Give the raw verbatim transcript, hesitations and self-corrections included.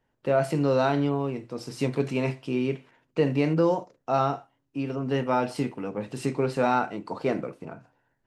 te va haciendo daño y entonces siempre tienes que ir tendiendo a ir donde va el círculo, pero este círculo se va encogiendo al final.